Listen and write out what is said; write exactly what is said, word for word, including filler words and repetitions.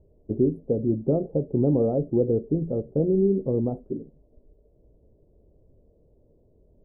It is that you don't have to memorize whether things are feminine or masculine.